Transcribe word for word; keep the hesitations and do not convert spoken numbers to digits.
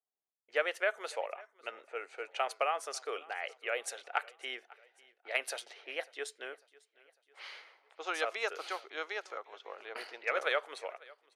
Jag vet vad jag kommer svara, men för, för transparensens skull, nej, jag är inte särskilt aktiv. Jag är inte särskilt het just nu. Vad sa du? Jag vet att jag, jag vet vad jag kommer svara, eller jag vet inte. Jag vet vad jag kommer svara.